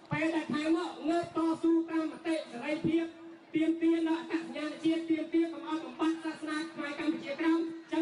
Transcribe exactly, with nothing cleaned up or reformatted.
ไปแต่ไทยเนาะเงือบต่อสู้ตามเตะอะไรเพียบเตรียมเตรียมเนาะตักยานเชียร์เตรียมเตรียมกับเอาของปัสสาวะใครกันไปเชียร์เรา